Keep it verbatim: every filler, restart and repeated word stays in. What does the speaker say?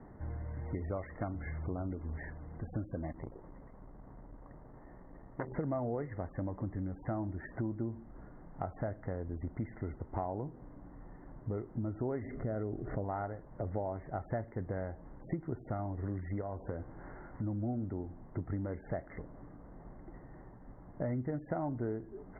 que é Jorge Campos, falando-vos de Cincinnati. Este sermão hoje vai ser uma continuação do estudo acerca das epístolas de Paulo, mas hoje quero falar a vós acerca da situação religiosa no mundo do primeiro século. A intenção de